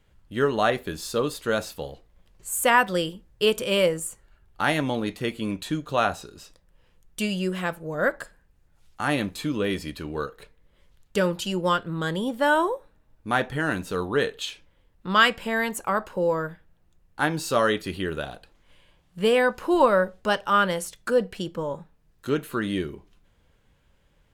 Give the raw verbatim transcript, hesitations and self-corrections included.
Your life is so stressful. Sadly, it is. I am only taking two classes. Do you have work? I am too lazy to work. Don't you want money, though? My parents are rich. My parents are poor. I'm sorry to hear that. They're poor, but honest, good people. Good for you.